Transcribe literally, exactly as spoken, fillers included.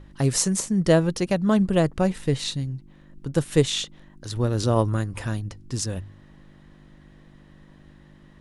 I have since endeavoured to get my bread by fishing, but the fish, as well as all mankind, desert.